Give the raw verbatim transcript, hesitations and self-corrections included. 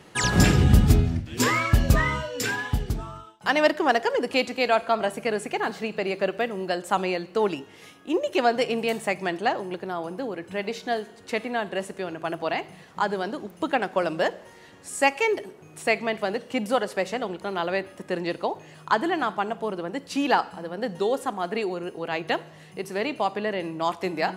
அனைவருக்கும் வணக்கம். இது K two K dot com ரசிக்க ரசிக்க நான் ஸ்ரீ பெரிய கருப்பன், உங்கள் சமையல் தோழி. இன்றைக்கி வந்து இந்தியன் செக்மெண்ட்டில் உங்களுக்கு நான் வந்து ஒரு ட்ரெடிஷ்னல் செட்டிநாட் ரெசிபி ஒன்று பண்ண போகிறேன். அது வந்து உப்பு கண குழம்பு. செகண்ட் செக்மெண்ட் வந்து கிட்ஸோட ஸ்பெஷல், உங்களுக்கு நான் நல்லாவே தெரிஞ்சிருக்கோம். அதில் நான் பண்ண போகிறது வந்து சீலா. அது வந்து தோசை மாதிரி ஒரு ஒரு item. It's very popular in north India.